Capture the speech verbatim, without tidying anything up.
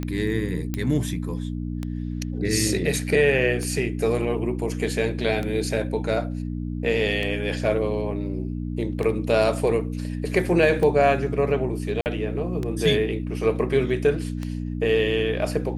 que, que músicos. Eh, Sí, es que sí, todos los grupos que se anclan en esa época eh, dejaron impronta. Fueron, es que fue una época, yo creo, revolucionaria, ¿no? Donde sí, incluso los propios Beatles, eh, hace poco